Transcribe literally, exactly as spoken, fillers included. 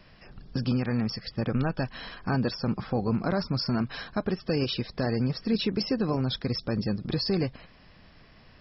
с генеральным секретарем НАТО Андерсом Фогом Расмуссеном о предстоящей в Таллине встрече беседовал наш корреспондент в Брюсселе